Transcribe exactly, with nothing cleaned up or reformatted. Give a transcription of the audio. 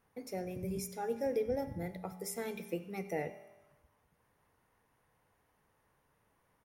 Instrumental in the historical development of the scientific method.